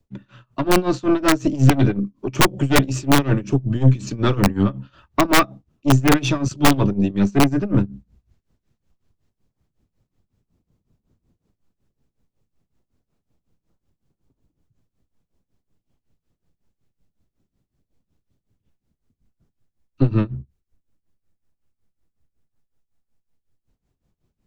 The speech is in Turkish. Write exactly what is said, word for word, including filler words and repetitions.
Ama ondan sonra nedense izlemedim. O çok güzel isimler oynuyor. Çok büyük isimler oynuyor. Ama izleme şansı bulmadım diyeyim ya. Sen izledin mi? Hı hı.